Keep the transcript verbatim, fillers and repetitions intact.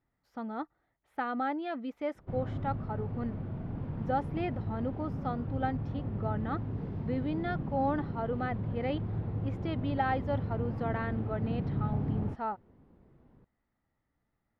सँग सामान्य विशेष कोष्ठकहरू हुन् जसले धनुको सन्तुलन ठिक गर्न विभिन्न कोणहरूमा धेरै स्टेबिलाइजरहरू जडान गर्ने ठाउँ दिन्छ।